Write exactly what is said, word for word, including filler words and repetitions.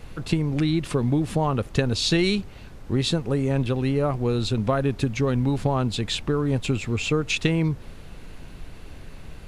Team lead for MUFON of Tennessee. Recently, Angelia was invited to join MUFON's Experiencers research team.